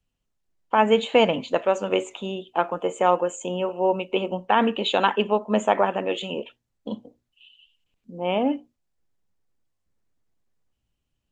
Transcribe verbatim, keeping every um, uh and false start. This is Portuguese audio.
fazer diferente. Da próxima vez que acontecer algo assim, eu vou me perguntar, me questionar e vou começar a guardar meu dinheiro, né?